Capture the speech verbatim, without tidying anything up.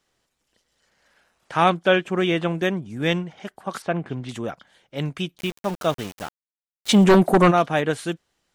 다음 달 초로 예정된 유엔 핵 확산 금지 조약 엔피티 평가회의가 신종 코로나 바이러스